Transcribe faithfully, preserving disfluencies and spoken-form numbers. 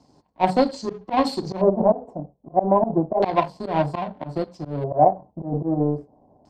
En fait, je pense, je regrette vraiment de ne pas l'avoir fait avant, en fait, euh, voilà, de,